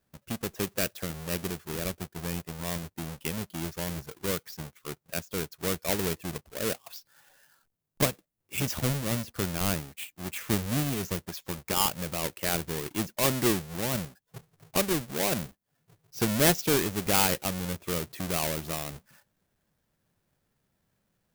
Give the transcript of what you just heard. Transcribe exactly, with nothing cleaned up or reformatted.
people take that term negatively. I don't think there's anything wrong with being gimmicky as long as it works, and for Nestor, it's worked all the way through the playoffs. But his home runs per nine, which, which for me is like this forgotten about category, is under one. Under one. So Nestor is a guy I'm going to throw two dollars on.